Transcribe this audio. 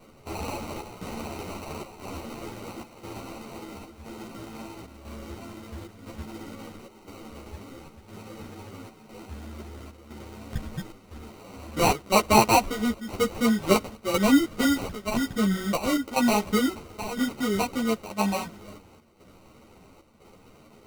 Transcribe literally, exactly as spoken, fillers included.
Ja, da, dafür ist es jetzt zum Gönnen, insgesamt neun Komma fünf, da ist die Latte jetzt aber mal